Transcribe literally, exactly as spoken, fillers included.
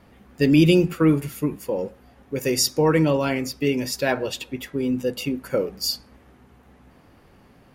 The meeting proved fruitful, with a sporting alliance being established between the two codes.